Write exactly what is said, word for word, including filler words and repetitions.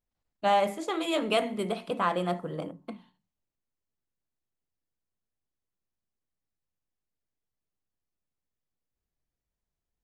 فالسوشيال ميديا بجد ضحكت علينا كلنا.